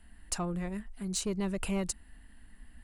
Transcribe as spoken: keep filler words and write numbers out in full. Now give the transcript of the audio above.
told her, and she had never cared